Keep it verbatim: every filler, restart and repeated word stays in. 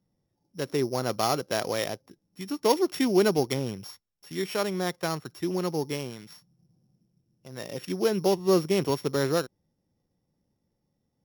that they went about it that way. At the, those were two winnable games. So you're shutting Mac down for two winnable games. And if you win both of those games, what's the Bears' record?